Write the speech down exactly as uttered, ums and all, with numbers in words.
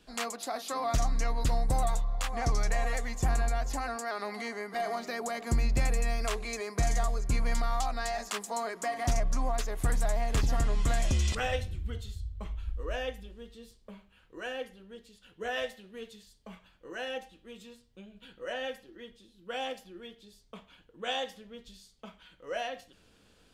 Never try to show out, I'm never gon' go out. Never that every time that I turn around, I'm giving back. Once they whack him, his daddy, ain't no getting back. I was giving my all, not asking for it back. I had blue hearts at first, I had to turn them black. Rags to riches, uh, rags to riches, uh, rags to riches, rags to riches, uh, rags to riches, mm, rags to riches, rags to riches, uh, rags to riches, uh, rags to